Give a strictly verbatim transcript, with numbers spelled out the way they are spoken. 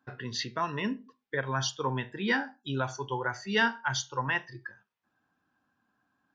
principalment per l'astrometria i la fotografia astromètrica.